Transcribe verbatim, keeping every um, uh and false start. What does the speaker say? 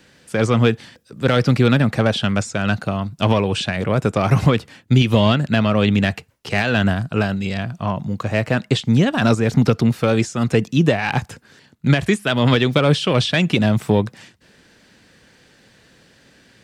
Érzem, hogy rajtunk kívül nagyon kevesen beszélnek a, a valóságról, tehát arról, hogy mi van, nem arról, hogy minek kellene lennie a munkahelyeken, és nyilván azért mutatunk fel viszont egy ideát, mert tisztában vagyunk vele, hogy soha senki nem fog